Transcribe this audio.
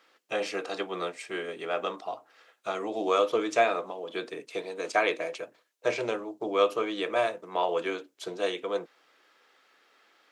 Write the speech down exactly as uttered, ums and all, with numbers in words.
但是他就不能去野外奔跑。呃，如果我要作为家养的猫，我就得天天在家里待着。但是呢，如果我要作为野卖的猫，我就存在一个问题。